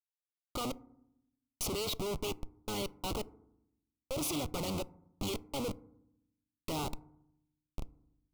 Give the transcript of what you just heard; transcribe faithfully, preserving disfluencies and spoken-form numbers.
சுரேஷ் கோபி நாயகமாக ஒரு சில படங்கள்